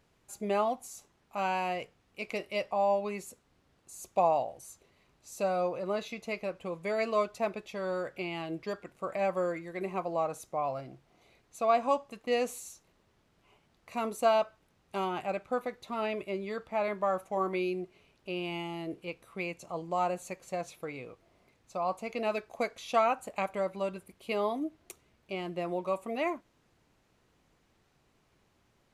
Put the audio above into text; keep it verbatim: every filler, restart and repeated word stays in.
melts, uh, it can, it always spalls. So unless you take it up to a very low temperature and drip it forever, you're going to have a lot of spalling. So I hope that this comes up uh, at a perfect time in your pattern bar forming, and it creates a lot of success for you. So I'll take another quick shot after I've loaded the kiln, and then we'll go from there.